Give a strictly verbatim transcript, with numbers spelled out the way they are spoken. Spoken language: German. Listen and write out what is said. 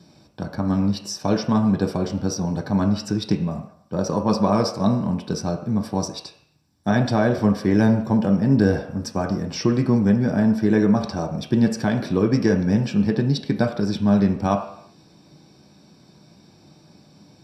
Da kann man nichts falsch machen mit der falschen Person, da kann man nichts richtig machen. Da ist auch was Wahres dran und deshalb immer Vorsicht. Ein Teil von Fehlern kommt am Ende, und zwar die Entschuldigung, wenn wir einen Fehler gemacht haben. Ich bin jetzt kein gläubiger Mensch und hätte nicht gedacht, dass ich mal den Papst